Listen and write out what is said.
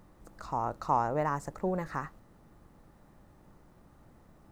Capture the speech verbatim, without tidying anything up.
ขอขอเวลาสักครู่นะคะ